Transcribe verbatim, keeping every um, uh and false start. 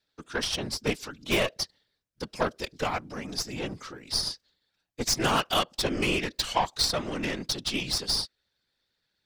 for Christians, they forget the part that God brings the increase. It's not up to me to talk someone into Jesus.